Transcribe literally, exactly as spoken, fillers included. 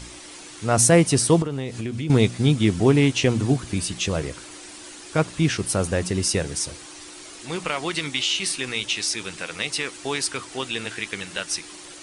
На сайте собраны любимые книги более чем двух тысяч человек. Как пишут создатели сервиса: мы проводим бесчисленные часы в интернете в поисках подлинных рекомендаций.